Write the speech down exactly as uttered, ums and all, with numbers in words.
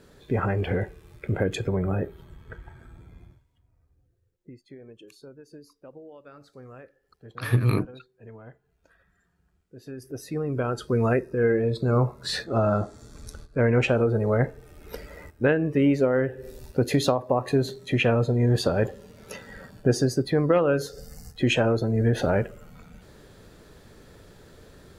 behind her compared to the wing light. These two images. So this is double wall bounce wing light. There's no shadows anywhere. This is the ceiling bounce wing light. There is no, uh, there are no shadows anywhere. Then these are the two soft boxes, two shadows on either side. This is the two umbrellas, two shadows on either side.